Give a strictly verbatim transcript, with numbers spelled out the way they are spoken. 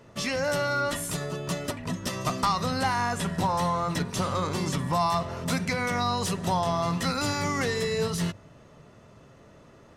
Just for all the lies upon the tongues of all the girls upon the rails.